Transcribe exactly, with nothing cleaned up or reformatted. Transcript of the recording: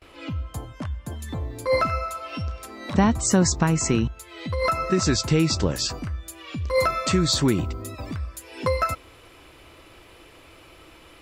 That's so spicy. This is tasteless. Too sweet.